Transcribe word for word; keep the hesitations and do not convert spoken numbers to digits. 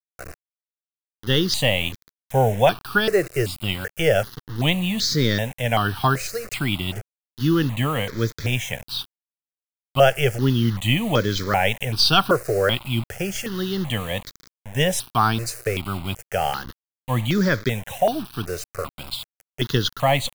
They say, for what credit is there if, when you sin and are harshly treated, you endure it with patience? But if when you do what is right and suffer for it, you patiently endure it, this finds favor with God. For you have been called for this purpose, because Christ